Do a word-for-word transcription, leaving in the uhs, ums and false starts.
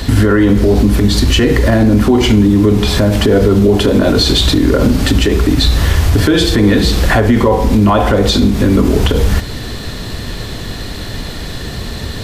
Very important things to check, and unfortunately you would have to have a water analysis to um, to check these. The first thing is, have you got nitrates in, in the water?